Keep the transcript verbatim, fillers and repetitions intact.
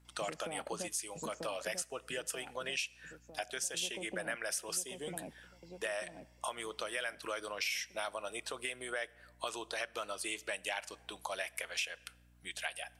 tartani a pozíciónkat az exportpiacainkon is, tehát összességében nem lesz rossz évünk, de amióta a jelen tulajdonosnál van a nitrogénműveg, azóta ebben az évben gyártottunk a legkevesebb műtrágyát.